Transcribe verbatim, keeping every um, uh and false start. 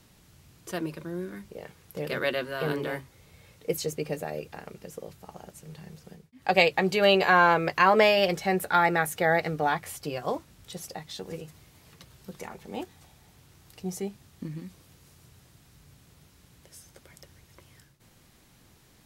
Is that makeup remover? Yeah. To get rid of the under. It's just because I um, there's a little fallout sometimes when. Okay, I'm doing um, Almay Intense Eye Mascara in Black Steel. Just actually look down for me. Can you see? Mm-hmm. This is the part that freaks me out.